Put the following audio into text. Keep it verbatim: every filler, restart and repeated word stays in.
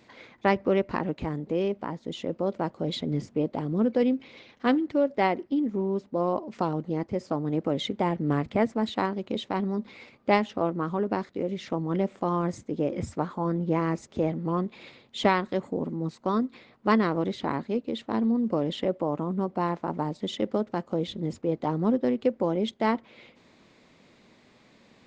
رگبار پراکنده، افزایش باد و کاهش نسبی دما رو داریم. همینطور در این روز با فعالیت سامانه بارشی در مرکز و شرق کشورمون در چهارمحال و بختیاری، شمال فارس دیگه، اصفهان، یزد، کرمان، شرق هرمزگان و نوار شرقی کشورمون بارش باران و برف و افزایش باد و کاهش نسبی دما رو داره که بارش در